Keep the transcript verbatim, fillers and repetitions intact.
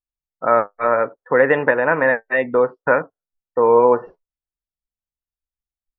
अ, अ, थोड़े दिन पहले ना मेरा एक दोस्त था, तो